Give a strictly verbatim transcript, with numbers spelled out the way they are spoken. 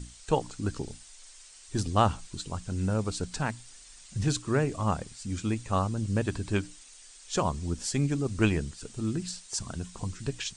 talked little. His laugh was like a nervous attack, and his grey eyes, usually calm and meditative, shone with singular brilliance at the least sign of contradiction.